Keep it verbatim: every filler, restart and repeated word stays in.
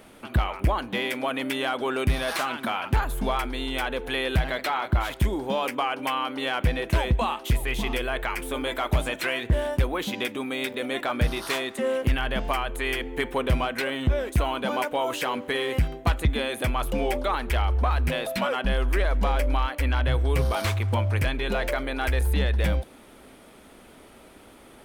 Cause one day money me I go load in a tanker. That's why me I dey play like a caca. She too hot bad man, me I penetrate. She say she dey like am, so make her concentrate. The way she dey do me, they make her meditate. In a the party, people them a drink, some them a pop champagne. Party girls them a smoke ganja. Badness, man a the real bad man in a the hood, but me keep on pretending like I'm in a the see them.